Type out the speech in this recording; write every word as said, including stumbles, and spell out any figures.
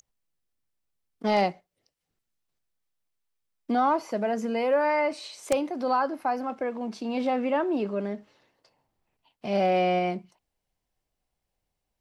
É. Nossa, brasileiro é senta do lado, faz uma perguntinha e já vira amigo, né? É,